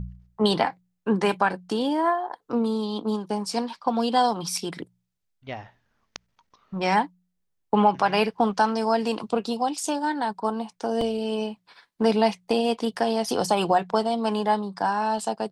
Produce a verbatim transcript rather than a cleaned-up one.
Mira, de partida mi, mi intención es como ir a domicilio, Ya. ¿ya? Como para Ujú. ir juntando igual dinero, porque igual se gana con esto de, de la estética y así, o sea, igual pueden venir a mi casa,